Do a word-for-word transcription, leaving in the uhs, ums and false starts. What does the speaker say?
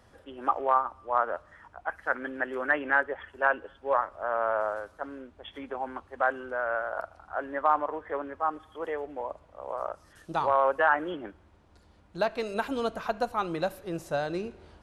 فيه مأوى وأكثر من مليوني نازح خلال أسبوع تم تشريدهم من قبل النظام الروسي والنظام السوري وداعميهم. لكن نحن نتحدث عن ملف إنساني